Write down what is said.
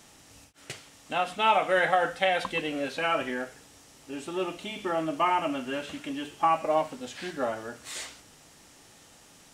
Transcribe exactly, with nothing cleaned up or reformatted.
Now it's not a very hard task getting this out of here. There's a little keeper on the bottom of this. You can just pop it off with a screwdriver.